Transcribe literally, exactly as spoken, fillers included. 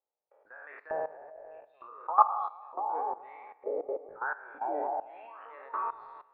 That makes sense. So the problem is, I mean,